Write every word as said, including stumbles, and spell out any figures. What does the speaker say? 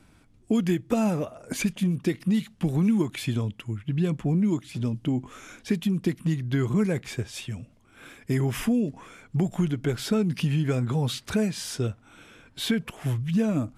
Au départ, c'est une technique pour nous occidentaux, je dis bien pour nous occidentaux, c'est une technique de relaxation. Et au fond, beaucoup de personnes qui vivent un grand stress se trouvent bien